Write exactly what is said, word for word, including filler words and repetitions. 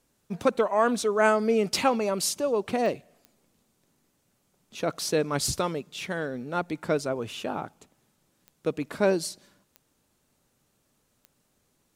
and put their arms around me and tell me I'm still okay. Chuck said my stomach churned, not because I was shocked, but because